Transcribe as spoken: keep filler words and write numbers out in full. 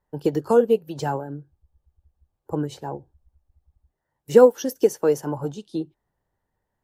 kiedykolwiek widziałem, pomyślał. Wziął wszystkie swoje samochodziki